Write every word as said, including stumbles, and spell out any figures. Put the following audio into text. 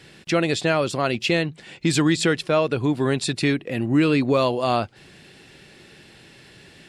Joining us now is Lonnie Chen. He's a research fellow at the Hoover Institute and really well uh,